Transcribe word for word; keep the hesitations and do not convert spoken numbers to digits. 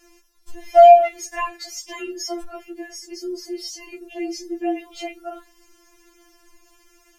The flooring stacked to stained soft gas is also still in place in the burial chamber.